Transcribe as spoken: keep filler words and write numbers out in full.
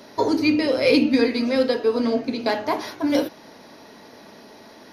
उधरी पे एक बिल्डिंग में उधर पे वो नौकरी करता है। हमने